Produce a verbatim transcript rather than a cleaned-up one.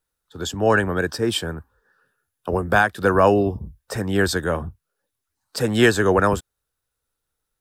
So this morning, my meditation, I went back to the Raul ten years ago. ten years ago when I was